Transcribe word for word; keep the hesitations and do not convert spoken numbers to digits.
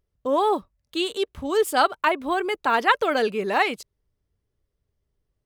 ओह! की ई फूलसभ आइ भोरमे ताजा तोड़ल गेल अछि?